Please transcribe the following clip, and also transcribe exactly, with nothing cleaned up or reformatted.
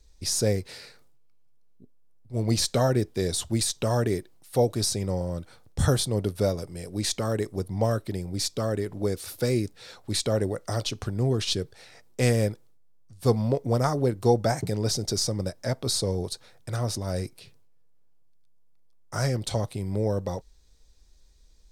say, when we started this, we started focusing on personal development. We started with marketing. We started with faith. We started with entrepreneurship. And the when I would go back and listen to some of the episodes, and I was like, I am talking more about